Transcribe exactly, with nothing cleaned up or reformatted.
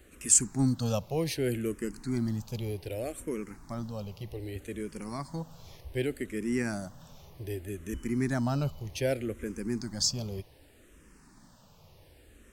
que su punto de apoyo es lo que actúa el Ministerio de Trabajo, el respaldo al equipo del Ministerio de Trabajo, pero que quería de, de, de primera mano escuchar los planteamientos que hacían los